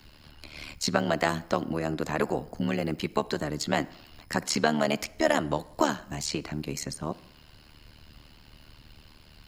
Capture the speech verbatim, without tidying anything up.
지방마다 떡 모양도 다르고 국물 내는 비법도 다르지만 각 지방만의 특별한 먹과 맛이 담겨 있어서